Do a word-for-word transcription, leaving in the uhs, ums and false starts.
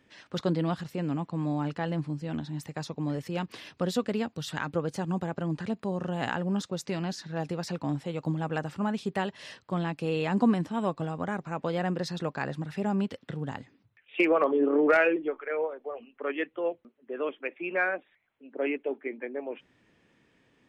pues continúa ejerciendo, ¿no?, como alcalde en funciones, en este caso, como decía. Por eso quería pues aprovechar, ¿no?, para preguntarle por eh, algunas cuestiones relativas al concello, como la plataforma digital con la que han comenzado a colaborar para apoyar a empresas locales. Me refiero a Meet Rural. Sí, bueno, Meet Rural, yo creo, bueno, un proyecto de dos vecinas, un proyecto que entendemos